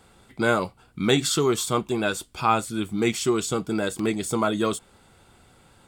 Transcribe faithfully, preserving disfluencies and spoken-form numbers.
Now, make sure it's something that's positive. Make sure it's something that's making somebody else